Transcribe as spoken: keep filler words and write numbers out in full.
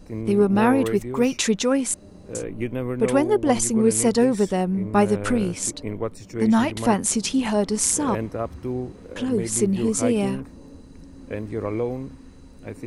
They were married with great rejoicing. But when the blessing was said over them by the priest, the knight fancied he heard a sob close in his ear.